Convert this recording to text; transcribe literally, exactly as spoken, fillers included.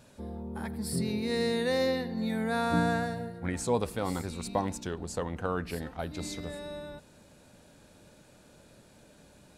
I can see it in your eyes. When he saw the film and his response to it was so encouraging, I just sort of